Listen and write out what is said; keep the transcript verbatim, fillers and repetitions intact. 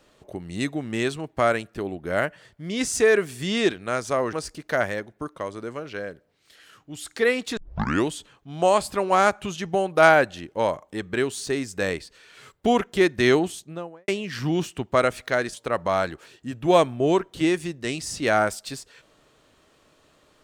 comigo, mesmo para em teu lugar, me servir nas algemas que carrego por causa do Evangelho. Os crentes hebreus mostram atos de bondade. Ó, Hebreus seis, dez. Porque Deus não é injusto para ficar esse trabalho, e do amor que evidenciastes